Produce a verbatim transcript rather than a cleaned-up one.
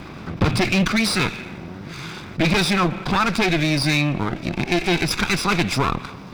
but to increase it. Because, you know, quantitative easing, or it, it, it's, it's like a drug.